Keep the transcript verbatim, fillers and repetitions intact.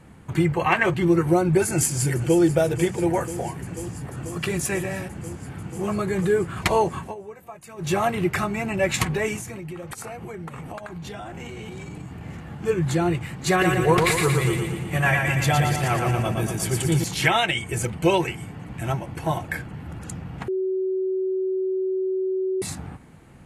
People, I know people that run businesses that are bullied by the people that work for them. I can't say that. What am I going to do? Oh, oh, what if I tell Johnny to come in an extra day? He's going to get upset with me. Oh, Johnny. Little Johnny. Johnny, Johnny works for me. And, I, and Johnny's now running my business, which means Johnny is a bully and I'm a punk.